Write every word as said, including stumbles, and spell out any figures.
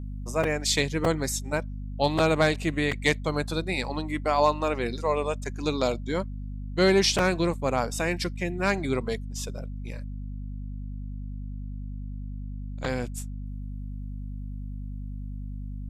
Yani şehri bölmesinler. Onlara belki bir getto metodu değil ya, onun gibi alanlar verilir. Orada da takılırlar diyor. Böyle üç tane grup var abi. Sen en çok kendini hangi gruba yakın hissederdin yani? Evet.